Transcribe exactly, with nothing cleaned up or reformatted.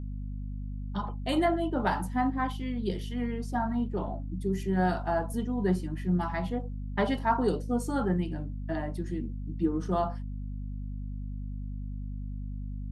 啊，哎，那那个晚餐它是也是像那种就是呃自助的形式吗？还是还是它会有特色的那个呃，就是比如说